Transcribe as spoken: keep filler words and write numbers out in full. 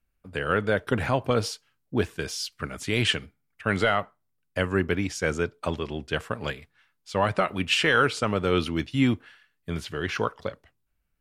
there that could help us with this pronunciation. Turns out everybody says it a little differently. So I thought we'd share some of those with you in this very short clip.